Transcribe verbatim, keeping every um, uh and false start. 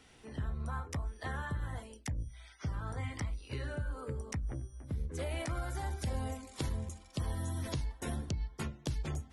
I'm up all night, howling at you. Tables are turned.